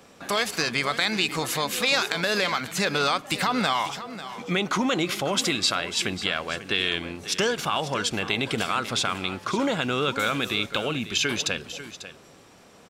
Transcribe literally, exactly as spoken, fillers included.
drøftede vi, hvordan vi kunne få flere af medlemmerne til at møde op de kommende år. Men kunne man ikke forestille sig, Svend Bjerg, at øh, stedet for afholdelsen af denne generalforsamling kunne have noget at gøre med det dårlige besøgstal?